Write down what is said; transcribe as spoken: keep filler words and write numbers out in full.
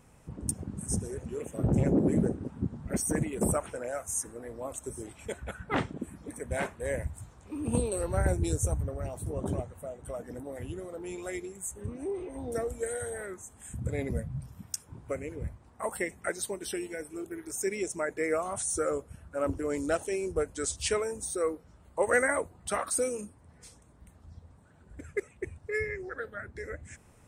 It's beautiful. I can't believe it. Our city is something else when it wants to be. Look at that there. Mm-hmm. It reminds me of something around four o'clock or five o'clock in the morning. You know what I mean, ladies? Mm-hmm. Oh, yes. But anyway. But anyway. Okay, I just wanted to show you guys a little bit of the city. It's my day off, so, and I'm doing nothing but just chilling. So, over and out. Talk soon. What am I doing?